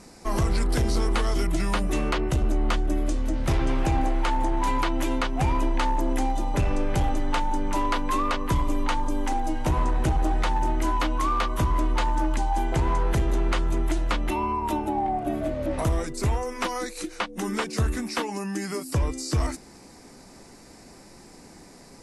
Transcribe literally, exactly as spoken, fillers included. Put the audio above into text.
When they try controlling me, the thoughts I